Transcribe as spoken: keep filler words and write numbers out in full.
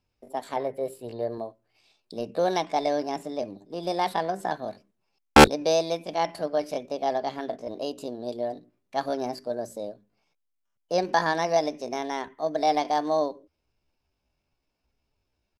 Tsa kgale tse silemo letona ka leong ya selemo le ile la hlalosa hore le beeletse ka thoko tjhelete ka one hundred eighty million ka ho nya sekolo seo. Empa hana jwale tjenana o bolela ka moo